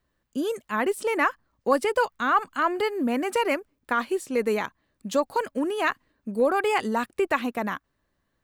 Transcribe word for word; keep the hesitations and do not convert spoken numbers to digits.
ᱤᱧ ᱟᱹᱲᱤᱥ ᱞᱮᱱᱟ ᱚᱡᱮᱫᱚ ᱟᱢ ᱟᱢᱨᱮᱱ ᱢᱮᱹᱱᱮᱡᱟᱨᱮᱢ ᱠᱟᱺᱦᱤᱥ ᱞᱮᱫᱮᱭᱟ ᱡᱚᱠᱷᱚᱱ ᱩᱱᱤᱭᱟᱜ ᱜᱚᱲᱚ ᱨᱮᱭᱟᱜ ᱞᱟᱹᱠᱛᱤ ᱛᱟᱦᱮᱸ ᱠᱟᱱᱟ ᱾